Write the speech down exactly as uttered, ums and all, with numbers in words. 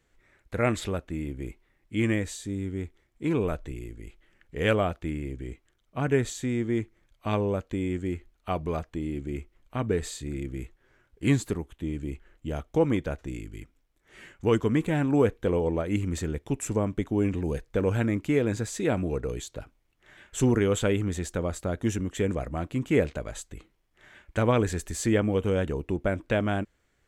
translatiivi, inessiivi, illatiivi, elatiivi, adessiivi, allatiivi, ablatiivi, abessiivi, instruktiivi ja komitatiivi. Voiko mikään luettelo olla ihmiselle kutsuvampi kuin luettelo hänen kielensä sijamuodoista? Suuri osa ihmisistä vastaa kysymykseen varmaankin kieltävästi. Tavallisesti sijamuotoja joutuu pänttäämään